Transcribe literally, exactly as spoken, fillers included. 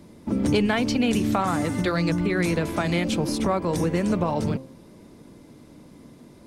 In nineteen eighty-five, during a period of financial struggle within the Baldwin